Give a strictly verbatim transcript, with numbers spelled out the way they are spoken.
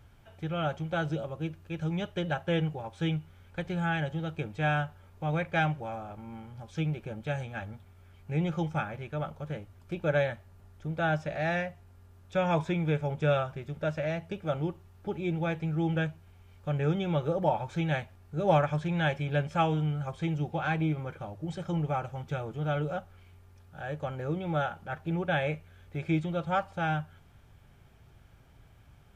Thì đó là chúng ta dựa vào cái cái thống nhất tên đặt tên của học sinh. Cách thứ hai là chúng ta kiểm tra qua webcam của học sinh để kiểm tra hình ảnh. Nếu như không phải thì các bạn có thể kích vào đây này. Chúng ta sẽ cho học sinh về phòng chờ thì chúng ta sẽ kích vào nút Put in waiting room đây. Còn nếu như mà gỡ bỏ học sinh này, gỡ bỏ học sinh này thì lần sau học sinh dù có i đê và mật khẩu cũng sẽ không được vào được phòng chờ của chúng ta nữa. Đấy, còn nếu như mà đặt cái nút này ấy, thì khi chúng ta thoát ra